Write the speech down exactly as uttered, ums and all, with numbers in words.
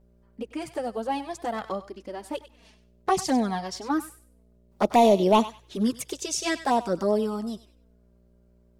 リクエストがございましたらお送りください。パッションを流します。お便りは秘密基地シアターと同様に